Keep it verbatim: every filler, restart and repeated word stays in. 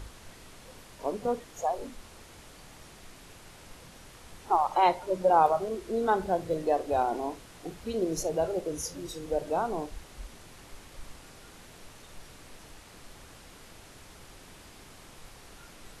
Quanto sei? No, ecco, brava, mi, mi manca anche il gargano. E quindi mi sai dare dei consigli sul gargano?